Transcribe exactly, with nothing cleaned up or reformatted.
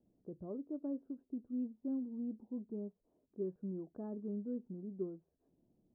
Católica vai substituir Jean-Louis Brugués, que assumiu o cargo em dois mil e doze.